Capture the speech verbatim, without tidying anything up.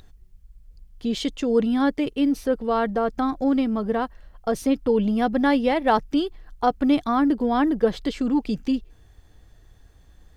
किश चोरियां ते हिंसक वारदातां होने मगरा असें टोल्लियां बनाइयै रातीं अपने आंढ गुआंढ गश्त शुरू कीती।